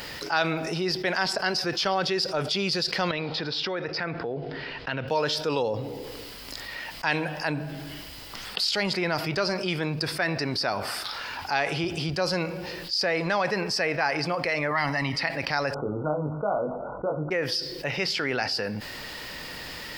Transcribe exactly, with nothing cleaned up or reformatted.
Um, he's been asked to answer the charges of Jesus coming to destroy the temple and abolish the law. And, and strangely enough, he doesn't even defend himself. Uh, he, he doesn't say, no, I didn't say that. He's not getting around any technicalities. Instead, he gives a history lesson.